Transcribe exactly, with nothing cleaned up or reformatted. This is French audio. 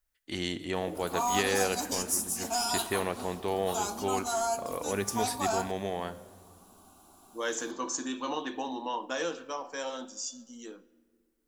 et et on boit de la bière et puis on joue des jeux de société en attendant, on rigole. Heu, honnêtement, c'est des bons moments, hein. Ouais, c'est des, c'est des- vraiment des bons moments. D'ailleurs, je vais en faire un d'ici. euh,